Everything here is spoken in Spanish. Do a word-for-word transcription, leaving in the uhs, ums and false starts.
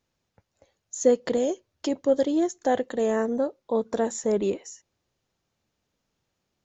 Se cree que podría estar creando otras series.